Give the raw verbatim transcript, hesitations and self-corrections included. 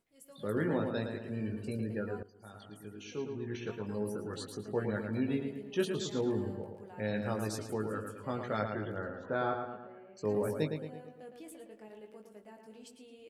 So I really want to thank the community who came together this past week because it showed leadership on those that were supporting our community just with snow removal and how they supported our contractors and our staff. So I think